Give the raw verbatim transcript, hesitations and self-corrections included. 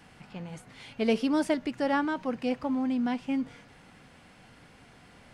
Elegimos el pictograma porque es como una imagen